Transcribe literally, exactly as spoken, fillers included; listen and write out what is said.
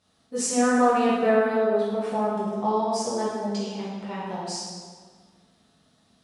The ceremony of burial was performed with all solemnity and pathos.